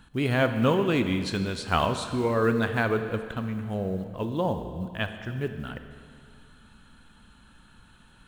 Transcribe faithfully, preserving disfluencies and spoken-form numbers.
We have no ladies in this house who are in the habit of coming home alone after midnight.